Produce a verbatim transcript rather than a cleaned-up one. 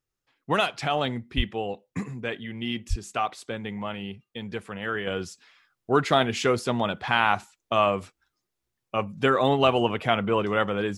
we're not telling people that you need to stop spending money in different areas. We're trying to show someone a path of, of their own level of accountability, whatever that is,